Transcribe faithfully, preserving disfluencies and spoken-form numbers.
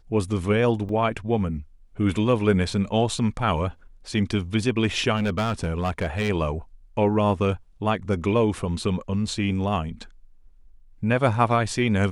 was the veiled white woman, whose loveliness and awesome power seemed to visibly shine about her like a halo, or rather, like the glow from some unseen light. Never have I seen her